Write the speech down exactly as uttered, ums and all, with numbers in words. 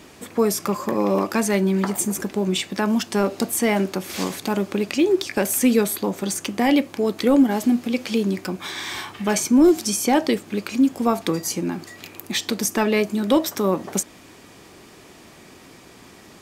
В поисках оказания медицинской помощи, потому что пациентов второй поликлиники, с ее слов, раскидали по трем разным поликлиникам. В восьмую, в десятую и в поликлинику в Авдотьино, что доставляет неудобства.